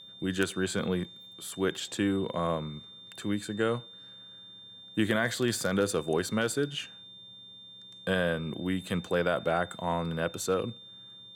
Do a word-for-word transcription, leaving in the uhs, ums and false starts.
we just recently switched to um, two weeks ago, you can actually send us a voice message and we can play that back on an episode.